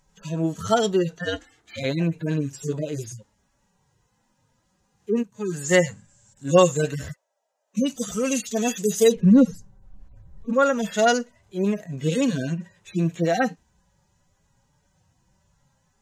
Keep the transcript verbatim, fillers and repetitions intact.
המובחר ביותר היה ניתן למצוא באזור. אם כל זה לא עובד לכם, אם תוכלו להשתמש בפייק ניוז, כמו למשל עם גרינלנד שנקראה